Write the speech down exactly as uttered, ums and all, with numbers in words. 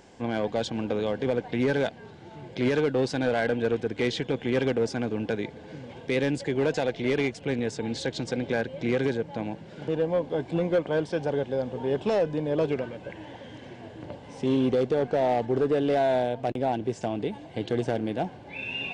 అవకాశం ఉంటుంది కాబట్టి వాళ్ళకి క్లియర్గా క్లియర్గా డోస్ అనేది రాయడం జరుగుతుంది. కేస్ షీట్లో క్లియర్గా డోస్ అనేది ఉంటుంది. పేరెంట్స్కి కూడా చాలా క్లియర్గా ఎక్స్ప్లెయిన్ చేస్తాం, ఇన్స్ట్రక్షన్స్ అన్ని క్లియర్ క్లియర్గా చెప్తాము. మీరేమో క్లినికల్ ట్రయల్స్ జరగట్లేదు అంటుంది, ఎట్లా దీన్ని ఎలా చూడాలంటే? సి ఇదైతే ఒక బురద జల్లే పనిగా అనిపిస్తూ ఉంది హెచ్ఓడి సార్ మీద.